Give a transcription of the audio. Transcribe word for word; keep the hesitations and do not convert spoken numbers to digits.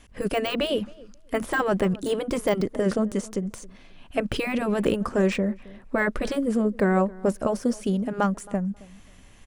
Who can they be? And some of them even descended a little distance, and peered over the enclosure, where a pretty little girl was also seen amongst them.